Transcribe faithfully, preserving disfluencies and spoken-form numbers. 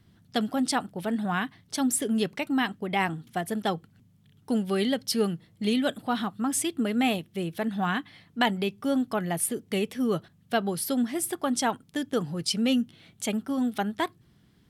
tầm quan trọng của văn hóa trong sự nghiệp cách mạng của Đảng và dân tộc. Cùng với lập trường, lý luận khoa học Marxist mới mẻ về văn hóa, bản đề cương còn là sự kế thừa và bổ sung hết sức quan trọng tư tưởng Hồ Chí Minh, tránh cương vắn tắt.